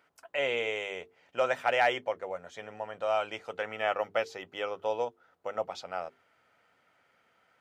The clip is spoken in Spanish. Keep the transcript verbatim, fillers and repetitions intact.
Eh, lo dejaré ahí porque, bueno, si en un momento dado el disco termina de romperse y pierdo todo, pues no pasa nada.